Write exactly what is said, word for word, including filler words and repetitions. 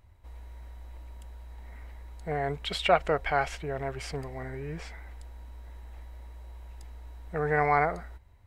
And just drop the opacity on every single one of these. And we're going to want to